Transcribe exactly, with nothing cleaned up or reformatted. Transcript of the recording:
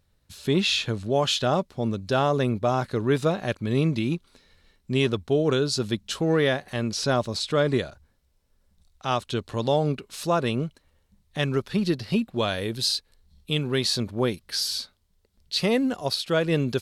Fish have washed up on the Darling Barker River at Menindee, near the borders of Victoria and South Australia, after prolonged flooding and repeated heat waves in recent weeks. Ten Australian